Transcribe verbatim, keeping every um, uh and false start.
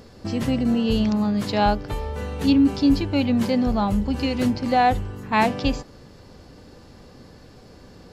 bölümü yayınlanacak. yirmi ikinci bölümden olan bu görüntüler herkes